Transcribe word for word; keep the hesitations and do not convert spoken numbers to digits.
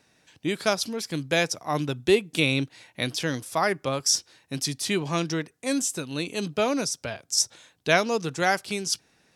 New customers can bet on the big game and turn five bucks into two hundred instantly in bonus bets. Download the DraftKings